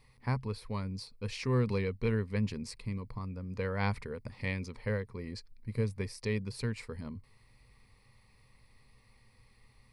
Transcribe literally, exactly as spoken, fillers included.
Hapless ones, assuredly a bitter vengeance came upon them thereafter at the hands of Heracles, because they stayed the search for him.